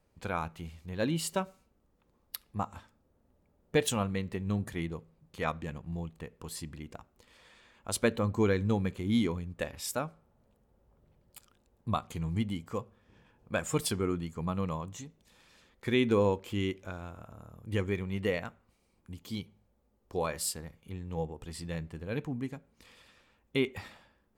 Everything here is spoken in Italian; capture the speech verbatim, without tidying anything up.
entrati nella lista, ma personalmente non credo che abbiano molte possibilità. Aspetto ancora il nome che io ho in testa, ma che non vi dico. Beh, forse ve lo dico, ma non oggi. Credo che uh, di avere un'idea di chi può essere il nuovo Presidente della Repubblica e